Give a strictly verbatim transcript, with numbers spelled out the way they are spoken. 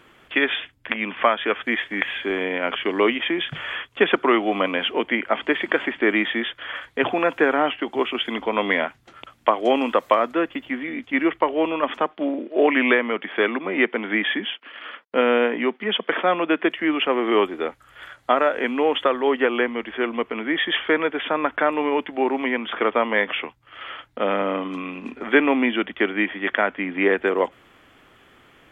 και στην φάση αυτής της ε, αξιολόγησης και σε προηγούμενες, ότι αυτές οι καθυστερήσεις έχουν ένα τεράστιο κόστος στην οικονομία. Παγώνουν τα πάντα και κυρίως παγώνουν αυτά που όλοι λέμε ότι θέλουμε, οι επενδύσεις, ε, οι οποίες απεχθάνονται τέτοιου είδους αβεβαιότητα. Άρα ενώ στα λόγια λέμε ότι θέλουμε επενδύσεις, φαίνεται σαν να κάνουμε ό,τι μπορούμε για να τις κρατάμε έξω. Ε, δεν νομίζω ότι κερδίθηκε κάτι ιδιαίτερο